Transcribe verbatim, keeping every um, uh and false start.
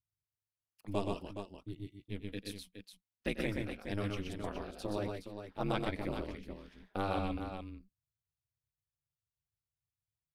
But look, but look, it's it's they claim they I know she was martial arts, so like I'm not gonna kill her. Um,